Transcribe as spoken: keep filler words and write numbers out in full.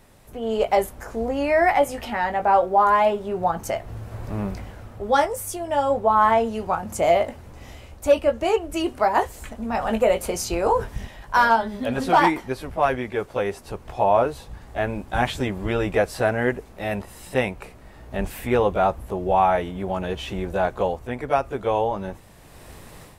Be as clear as you can about why you want it. Mm. Once you know why you want it, take a big deep breath. You might want to get a tissue. Um, and this would be this would probably be a good place to pause and actually really get centered and think and feel about the why you want to achieve that goal. Think about the goal and then